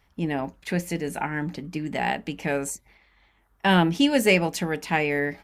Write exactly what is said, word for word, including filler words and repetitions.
you know, twisted his arm to do that because um, he was able to retire